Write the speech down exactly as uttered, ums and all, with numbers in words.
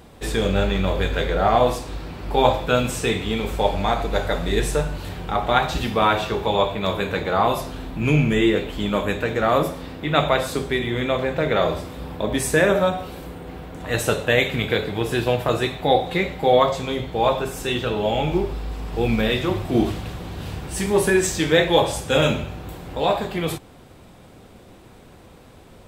Pressionando em noventa graus, cortando, seguindo o formato da cabeça. A parte de baixo eu coloco em noventa graus, no meio aqui em noventa graus e na parte superior em noventa graus. Observa essa técnica que vocês vão fazer qualquer corte, não importa se seja longo ou médio ou curto. Se vocês estiverem gostando, coloca aqui nos